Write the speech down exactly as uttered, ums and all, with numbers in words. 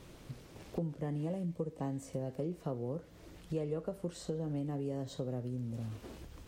Comprenia la importància d'aquell favor i allò que forçosament havia de sobrevindre.